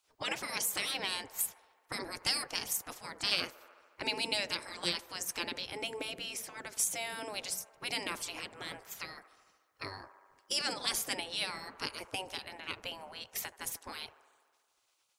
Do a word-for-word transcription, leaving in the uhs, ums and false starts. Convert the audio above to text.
one of her assignments from her therapist before death, I mean, we knew that her life was going to be ending maybe sort of soon. We just, we didn't know if she had months or, or even less than a year, but I think that ended up being weeks at this point.